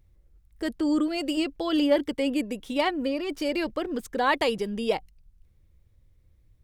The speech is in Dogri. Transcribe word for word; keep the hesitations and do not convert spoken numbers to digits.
कतूरुएं दियें भोली हरकतें गी दिक्खियै मेरे चेह्‌रे उप्पर मुसकराह्ट आई जंदी ऐ।